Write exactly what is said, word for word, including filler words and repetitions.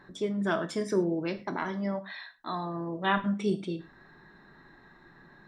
Chiên dở chiên xù với cả bao nhiêu, ờ, gam thịt thì